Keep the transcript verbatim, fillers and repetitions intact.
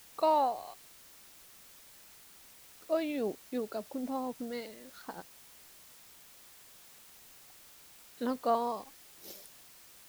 ก็ก็อยู่อยู่กับคุณพ่อคุณแม่ค่ะ แล้วก็